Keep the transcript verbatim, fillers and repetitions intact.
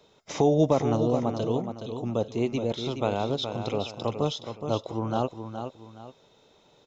Fou governador de Mataró i combaté diverses vegades contra les tropes del coronel